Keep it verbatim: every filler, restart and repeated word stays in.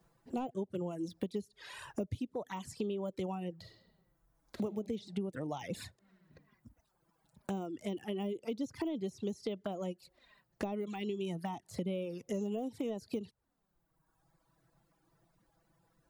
not open ones, but just uh, people asking me what they wanted, what, what they should do with their life. Um, and, and I, I just kind of dismissed it, but like God reminded me of that today. And another thing that's getting